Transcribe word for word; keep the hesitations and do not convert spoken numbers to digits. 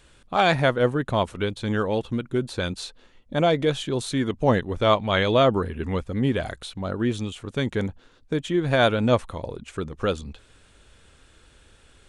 I have every confidence in your ultimate good sense, and I guess you'll see the point without my elaborating with a meat axe my reasons for thinking that you've had enough college for the present.